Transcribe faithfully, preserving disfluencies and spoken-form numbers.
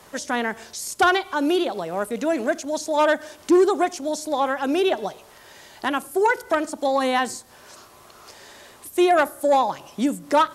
restrainer, stun it immediately. Or if you're doing ritual slaughter, do the ritual slaughter immediately. And a fourth principle is fear of falling. You've got